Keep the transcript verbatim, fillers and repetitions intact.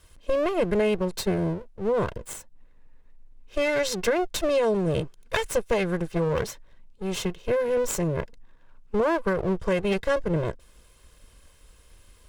He may have been able to once. Here's Drink to Me Only. That's a favorite of yours. You should hear him sing it. Margaret will play the accompaniment.